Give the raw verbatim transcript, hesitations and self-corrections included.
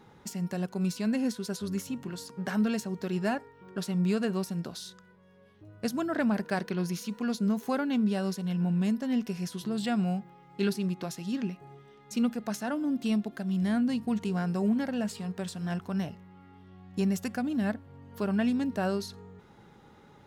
Presenta la comisión de Jesús a sus discípulos, dándoles autoridad, los envió de dos en dos. Es bueno remarcar que los discípulos no fueron enviados en el momento en el que Jesús los llamó y los invitó a seguirle, sino que pasaron un tiempo caminando y cultivando una relación personal con Él. Y en este caminar fueron alimentados